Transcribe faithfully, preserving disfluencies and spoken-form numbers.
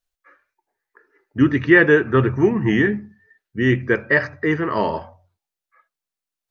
Doe't ik hearde dat ik wûn hie, wie ik der echt even ôf.